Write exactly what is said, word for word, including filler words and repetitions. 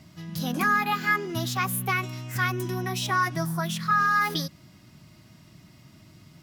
کنار هم نشستند خندون و شاد و خوشحال.